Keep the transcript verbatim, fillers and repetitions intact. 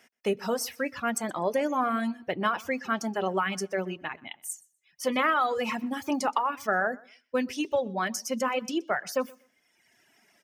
They post free content all day long, but not free content that aligns with their lead magnets. So now they have nothing to offer when people want to dive deeper. So